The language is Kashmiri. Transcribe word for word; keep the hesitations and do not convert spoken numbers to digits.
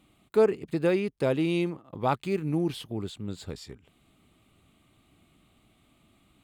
کٔر ابتدٲیی تعلیم واکیر نور سکولس منٛز حٲصِل۔